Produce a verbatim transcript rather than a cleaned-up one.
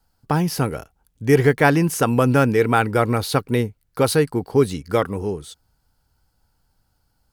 तपाईँसँग दीर्घकालीन सम्बन्ध निर्माण गर्न सक्ने कसैको खोजी गर्नुहोस्।